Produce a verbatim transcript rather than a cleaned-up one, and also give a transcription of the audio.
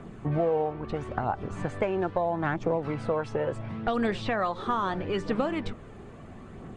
wool, which is uh, sustainable natural resources. Owner Cheryl Hahn is devoted to